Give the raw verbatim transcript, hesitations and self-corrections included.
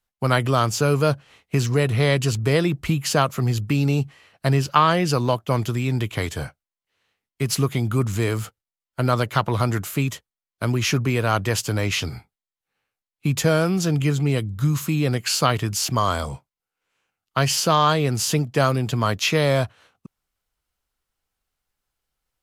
When I glance over, his red hair just barely peeks out from his beanie, and his eyes are locked onto the indicator. It's looking good, Viv. Another couple hundred feet, and we should be at our destination. He turns and gives me a goofy and excited smile. I sigh and sink down into my chair,